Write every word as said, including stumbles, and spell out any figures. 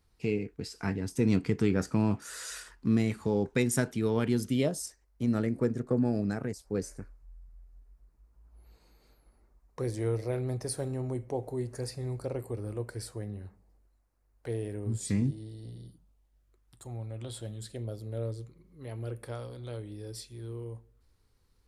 que pues hayas tenido que tú digas como me dejó pensativo varios días y no le encuentro como una respuesta. Pues yo realmente sueño muy poco y casi nunca recuerdo lo que sueño, pero Ok, sí, como uno de los sueños que más me, has- me ha marcado en la vida ha sido